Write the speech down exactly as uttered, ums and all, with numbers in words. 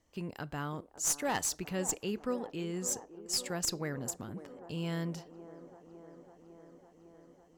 about stress, because April is Stress Awareness Month, and